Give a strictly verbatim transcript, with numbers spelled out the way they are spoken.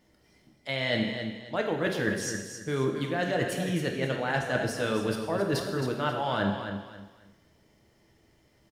And, and Michael Richards, who you guys got a tease at the end of last episode, was part of this crew, was not on.